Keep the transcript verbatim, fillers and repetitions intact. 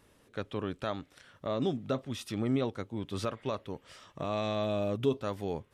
который там, ну, допустим, имел какую-то зарплату до того,